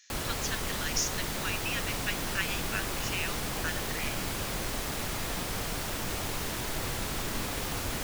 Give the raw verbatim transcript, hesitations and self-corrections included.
Pontarddulais yn poeni am effaith rhai ei banc lleol ar y dre.